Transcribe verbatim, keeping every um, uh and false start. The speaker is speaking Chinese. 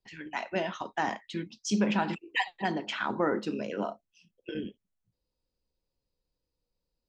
就是奶味好淡，就是基本上就是淡淡的茶味儿就没了。嗯。